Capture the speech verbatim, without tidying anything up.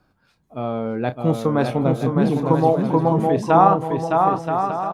euh, la consommation euh, d'un contenu. Donc comment, comment on fait ça, on fait ça, ça, ça.